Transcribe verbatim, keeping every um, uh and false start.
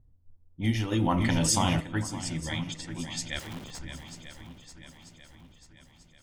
Usually one can assign a frequency range to each step.